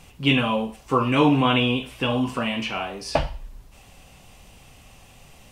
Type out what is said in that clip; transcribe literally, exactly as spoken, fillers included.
you know, for no money film franchise